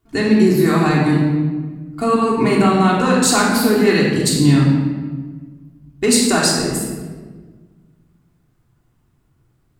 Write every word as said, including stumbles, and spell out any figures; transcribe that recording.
de mi geziyor her gün? Kalabalık meydanlarda şarkı söyleyerek geçiniyor. Beşiktaş'tayız.